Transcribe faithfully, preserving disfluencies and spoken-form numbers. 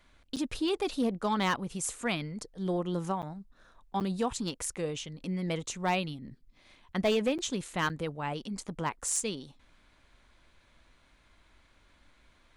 It appeared that he had gone out with his friend, Lord Lavant, on a yachting excursion in the Mediterranean, and they eventually found their way into the Black Sea.